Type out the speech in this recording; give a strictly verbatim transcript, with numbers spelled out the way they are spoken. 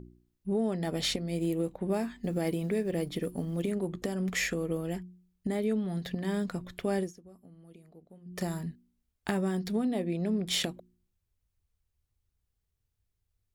Boona bashemereirwe kuba nibarindwa ebiragiro omu muringo gutarimu kushoroora nari omuntu nanka kutwarizibwa omu muringo gw'omutaano. Abantu boona baine omugisha